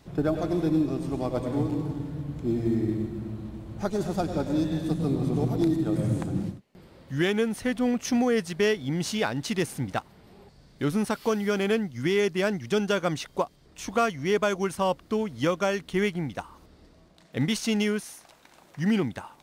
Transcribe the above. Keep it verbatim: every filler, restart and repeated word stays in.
대량 확인되는 것으로 봐가지고 그 확인 사살까지 했었던 것으로 확인이 되었습니다. 유해는 세종 추모의 집에 임시 안치됐습니다. 여순사건위원회는 유해에 대한 유전자 감식과 추가 유해 발굴 사업도 이어갈 계획입니다. 엠비씨 뉴스 유민호입니다.